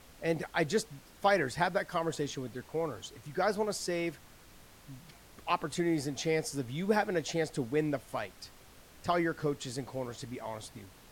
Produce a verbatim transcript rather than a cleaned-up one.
And I just, fighters, have that conversation with your corners. If you guys want to save opportunities and chances of you having a chance to win the fight, tell your coaches and corners to be honest with you.